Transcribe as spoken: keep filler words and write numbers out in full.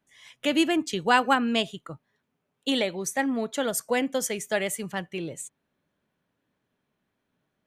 que vive en Chihuahua, México, y le gustan mucho los cuentos e historias infantiles.